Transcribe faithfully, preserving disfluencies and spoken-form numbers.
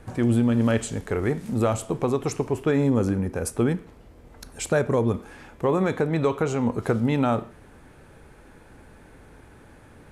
uzimanje majčine krvi. Zašto? Pa zato što postoje invazivni testovi. Šta je problem? Problem je kad mi dokažemo, kad mi na